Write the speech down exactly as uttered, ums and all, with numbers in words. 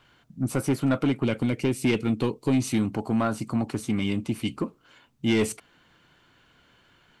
O sea, sí es una película con la que sí de pronto coincido un poco más y como que sí me identifico. Y es